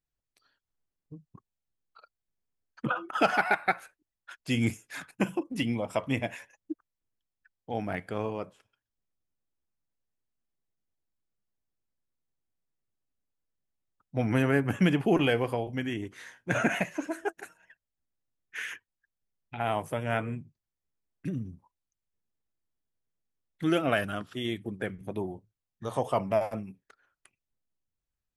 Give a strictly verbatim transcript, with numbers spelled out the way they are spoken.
จริงจริงเหรอครับเนี่ยโอ้ my god ผมไม่ไม่ไม่ไม่จะพูดเลยว่าเขาไม่ดีอ้าวซะงั้นเรื่องอะไรนะที่คุณเต็มเขาดูแล้วเขาคำด้าน